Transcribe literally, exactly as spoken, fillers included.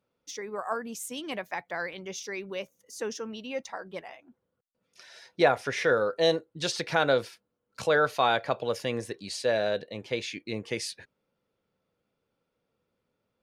industry. We're already seeing it affect our industry with social media targeting. Yeah, for sure. And just to kind of clarify a couple of things that you said in case you, in case